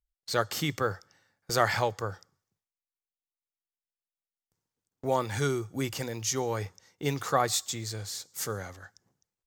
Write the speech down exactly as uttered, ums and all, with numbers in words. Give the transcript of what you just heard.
as our keeper, as our helper. One who we can enjoy in Christ Jesus forever.